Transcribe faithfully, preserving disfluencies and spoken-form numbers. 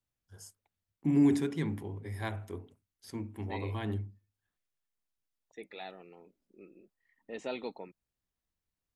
Es mucho tiempo, es harto. Son como dos Sí, años. sí, claro, no. mm, Es algo complejo.